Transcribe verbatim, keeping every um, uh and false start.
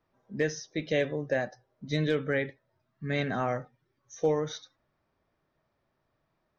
despicable that gingerbread men are forced